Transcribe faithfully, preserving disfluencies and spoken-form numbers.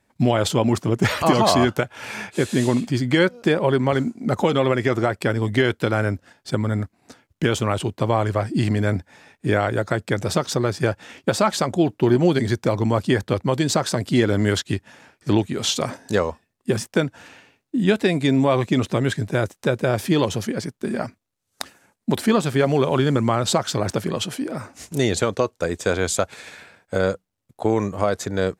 mua ja sua muistavat teoksia. Että, että niin kuin, siis Goethe oli, mä, olin, mä koin olevani kerta kaikkiaan niin kuin goetheläinen semmoinen persoonallisuutta vaaliva ihminen ja, ja kaikkia näitä saksalaisia. Ja Saksan kulttuuri muutenkin sitten alkoi mua kiehtoa, että mä otin saksan kielen myöskin lukiossa. Joo. Ja sitten jotenkin mua alkoi kiinnostaa myöskin tämä, tämä, tämä filosofia sitten. Ja, mutta filosofia mulle oli nimenomaan saksalaista filosofiaa. Niin, se on totta itse asiassa. Kun hait sinne